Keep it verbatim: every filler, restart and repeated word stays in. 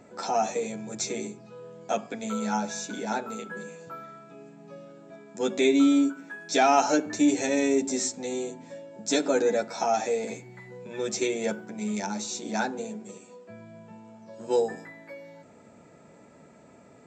खाए मुझे अपने आशियाने में। वो तेरी चाहत ही है जिसने जकड़ रखा है मुझे अपने आशियाने में। वो